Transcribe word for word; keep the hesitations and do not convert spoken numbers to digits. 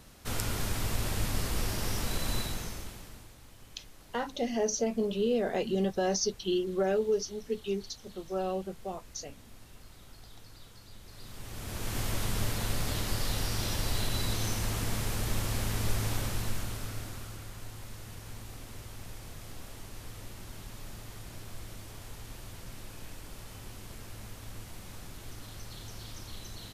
After her second year at university, Rowe was introduced to the world of boxing.